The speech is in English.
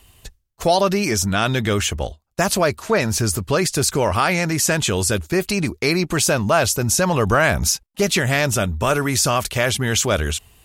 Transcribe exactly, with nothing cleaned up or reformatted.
Quality is non-negotiable. That's why Quince is the place to score high-end essentials at fifty to eighty percent less than similar brands. Get your hands on buttery soft cashmere sweaters